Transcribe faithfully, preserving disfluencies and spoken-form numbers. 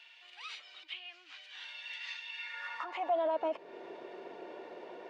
คุณพิมคุณพิมเป็นอะไรไป